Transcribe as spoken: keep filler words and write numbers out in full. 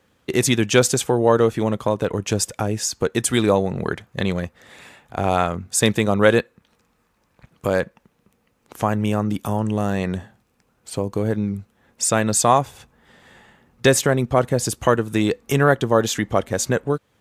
It's either Justice for Wardo, if you want to call it that, or just Ice, but it's really all one word. Anyway, um, same thing on Reddit, but find me on the online. So I'll go ahead and sign us off. Death Stranding Podcast is part of the Interactive Artistry Podcast Network.